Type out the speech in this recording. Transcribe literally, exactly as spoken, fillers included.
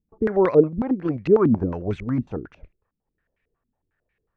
What they were unwittingly doing, though, was research.